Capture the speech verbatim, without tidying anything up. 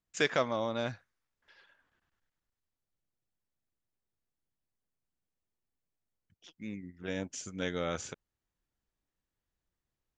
Ser com a mão, né? Inventa esse negócio.